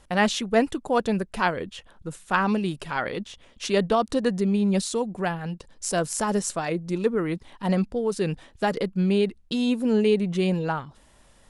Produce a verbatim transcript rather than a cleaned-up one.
And as she went to court in the carriage, the family carriage, she adopted a demeanor so grand, self-satisfied, deliberate, and imposing that it made even Lady Jane laugh.